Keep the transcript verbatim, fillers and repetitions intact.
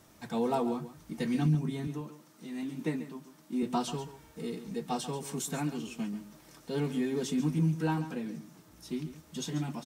acabó el agua y terminan muriendo en el intento y de paso, eh, de paso frustrando su sueño. Entonces lo que yo digo es, si uno tiene un plan previo, ¿sí? Yo sé que me pasó.